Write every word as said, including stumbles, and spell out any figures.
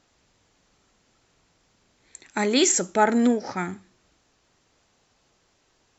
алиса порнуха